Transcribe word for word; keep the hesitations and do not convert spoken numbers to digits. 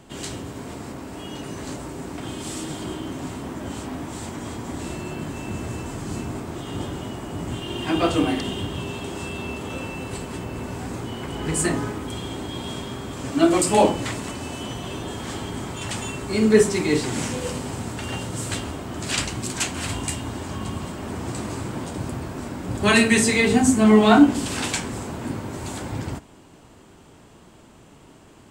হ্যাপাটোমাইট দেখছেন। Number four investigation. What investigations? Number one,